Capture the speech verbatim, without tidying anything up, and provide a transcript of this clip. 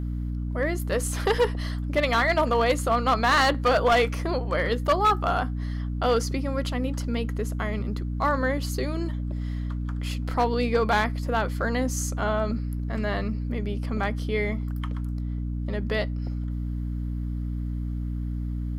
Where is this? I'm getting iron on the way, so I'm not mad, but like, where is the lava? Oh, speaking of which, I need to make this iron into armor soon. Should probably go back to that furnace, um, and then maybe come back here in a bit.